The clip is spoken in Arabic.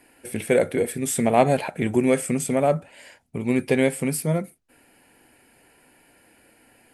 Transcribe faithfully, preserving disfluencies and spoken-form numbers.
في الفرقة بتبقى في نص ملعبها، الح- الجون واقف في نص ملعب، والجون التاني واقف في نص ملعب.